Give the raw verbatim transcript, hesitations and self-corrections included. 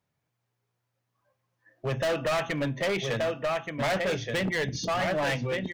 Without documentation, Without documentation Martha's Vineyard Sign Martha's Language